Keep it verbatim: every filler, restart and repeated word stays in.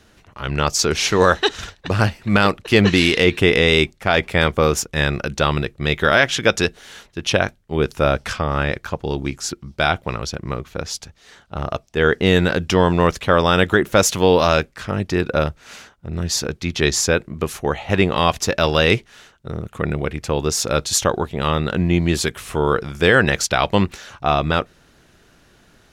I'm not so sure, by Mount Kimby, a k a. Kai Campos and Dominic Maker. I actually got to, to chat with uh, Kai a couple of weeks back when I was at Moogfest uh, up there in Durham, North Carolina. Great festival. Uh, Kai did a, a nice uh, D J set before heading off to L A, Uh, according to what he told us, uh, to start working on new music for their next album. Uh, Mount